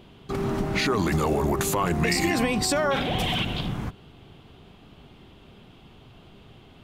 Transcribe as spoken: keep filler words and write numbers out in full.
Surely no one would find me. Excuse me, sir.